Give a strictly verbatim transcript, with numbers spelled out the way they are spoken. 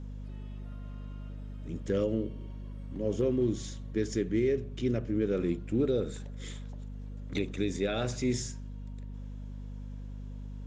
Então, nós vamos perceber que na primeira leitura de Eclesiastes,